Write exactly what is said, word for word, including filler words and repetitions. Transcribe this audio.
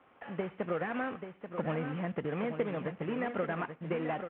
de este programa, de este programa, como les dije anteriormente, mi nombre es Celina, programa de la